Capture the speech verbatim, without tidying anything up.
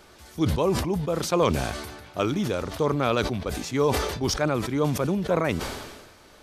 Futbol Club Barcelona. El líder torna a la competició buscant el triomf en un terreny